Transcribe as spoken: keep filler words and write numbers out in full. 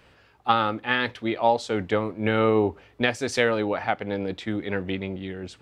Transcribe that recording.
um, act. We also don't know necessarily what happened in the two intervening years.